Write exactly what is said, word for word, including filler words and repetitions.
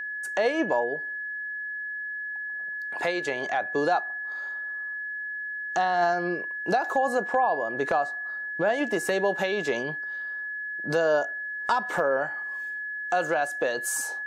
Disable paging at boot up. And that causes a problem because when you disable paging, the upper address bits